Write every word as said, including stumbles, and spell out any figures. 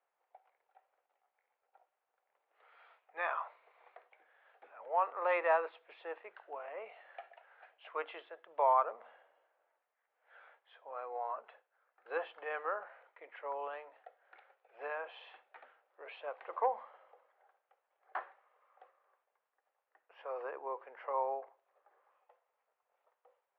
Now, I want it laid out a specific way. Switches at the bottom. So I want this dimmer controlling this receptacle so that it will control